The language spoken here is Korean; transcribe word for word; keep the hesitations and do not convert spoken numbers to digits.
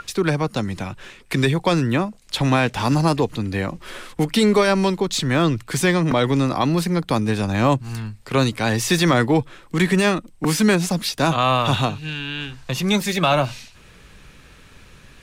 시도를 해봤답니다. 근데 효과는요? 정말 단 하나도 없던데요. 웃긴 거에 한번 꽂히면 그 생각 말고는 아무 생각도 안 들잖아요. 음. 그러니까 애쓰지 말고 우리 그냥 웃으면서 삽시다. 아, 음. 신경 쓰지 마라.